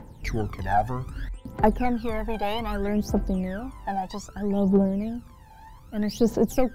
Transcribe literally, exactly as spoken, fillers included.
to a cadaver. I come here every day and I learn something new, and I just, I love learning. And it's just, it's so